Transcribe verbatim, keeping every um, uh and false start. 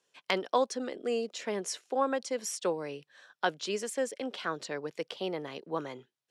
and ultimately transformative story of Jesus' encounter with the Canaanite woman.